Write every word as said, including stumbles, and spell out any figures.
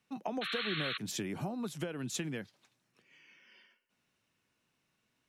almost every American city, homeless veterans sitting there.